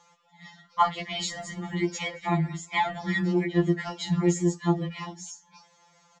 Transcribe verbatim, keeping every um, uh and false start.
Occupations included tin farmers, and the landlord of the Coach and Horses public house.